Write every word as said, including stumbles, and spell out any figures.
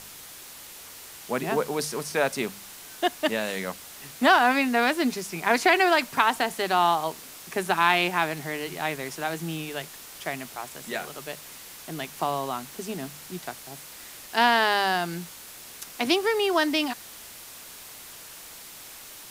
What, yeah. what, what, what stood out to you? Yeah, there you go. No, I mean, that was interesting. I was trying to, like, process it all because I haven't heard it either. So that was me, like, trying to process yeah. it a little bit and, like, follow along. Because, you know, you talk fast. Um, I think for me, one thing...